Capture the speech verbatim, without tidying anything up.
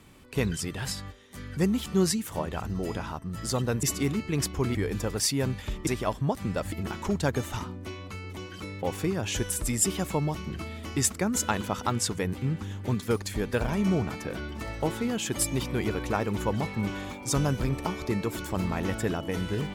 Kennen Sie das? Wenn nicht nur Sie Freude an Mode haben, sondern ist Ihr Lieblingspulli für interessieren, sich auch Motten dafür in akuter Gefahr. Orfea schützt Sie sicher vor Motten, ist ganz einfach anzuwenden und wirkt für drei Monate. Orfea schützt nicht nur Ihre Kleidung vor Motten, sondern bringt auch den Duft von Maillette Lavendel,